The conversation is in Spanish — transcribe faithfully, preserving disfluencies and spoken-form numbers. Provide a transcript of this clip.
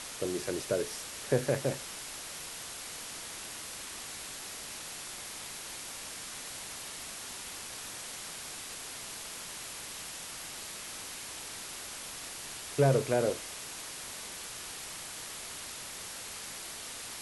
con mis amistades. Claro, claro.